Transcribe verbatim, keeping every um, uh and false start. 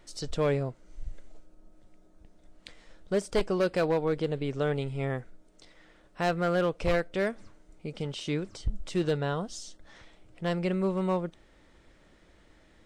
tutorial. Let's take a look at what we're going to be learning here. I have my little character. He can shoot to the mouse, and I'm going to move him over.